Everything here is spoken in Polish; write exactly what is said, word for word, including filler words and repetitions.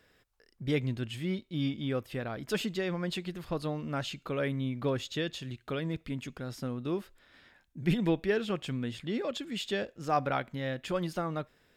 biegnie do drzwi i, i otwiera. I co się dzieje w momencie, kiedy wchodzą nasi kolejni goście, czyli kolejnych pięciu krasnoludów? Bilbo pierwszy o czym myśli? Oczywiście zabraknie. Czy oni zostaną na